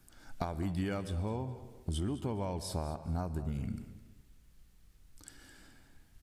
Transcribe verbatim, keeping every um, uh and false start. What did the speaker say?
A vidiac ho, zľutoval sa nad ním.